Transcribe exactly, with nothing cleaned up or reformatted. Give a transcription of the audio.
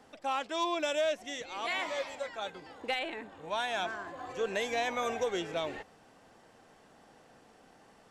काटू नरेश की आप अभी तक काटू गए हैं, हुआ है आप? हाँ। जो नहीं गए मैं उनको भेज रहा हूँ।